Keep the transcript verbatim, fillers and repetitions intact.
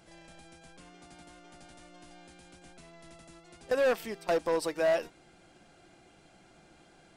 And there are a few typos like that.